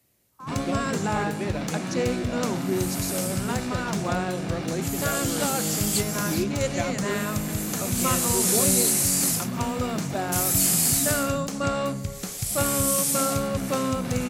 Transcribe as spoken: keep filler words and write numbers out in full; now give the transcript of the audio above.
All my life, I take no risks, unlike my wife. Times are changing, I'm getting out of my own way. I'm all about no more FOMO for me.